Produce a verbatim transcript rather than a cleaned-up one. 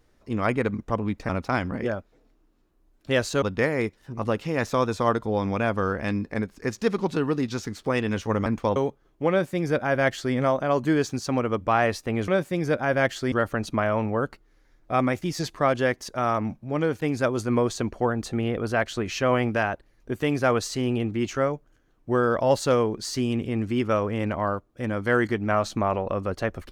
you know, I get them probably ten at a time, right? Yeah. Yeah, so the day of like, hey, I saw this article and whatever, and, and it's it's difficult to really just explain in a short amount. twelve. So one of the things that I've actually, and I'll, and I'll do this in somewhat of a biased thing, is one of the things that I've actually referenced my own work. Uh, my thesis project, um, one of the things that was the most important to me, it was actually showing that the things I was seeing in vitro were also seen in vivo in our in a very good mouse model of a type of